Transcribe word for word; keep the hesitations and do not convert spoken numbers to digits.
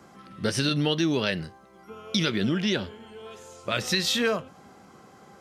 Bah c'est de demander au Rennes. Il va bien nous le dire. Bah c'est sûr.